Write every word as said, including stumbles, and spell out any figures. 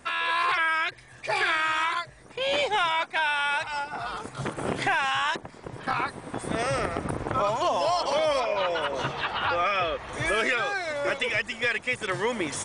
Cock! Cock! Hee-haw, cock! Cock! Cock! Oh! Oh! Wow! So, yo, I think I think you got a case of the roomies.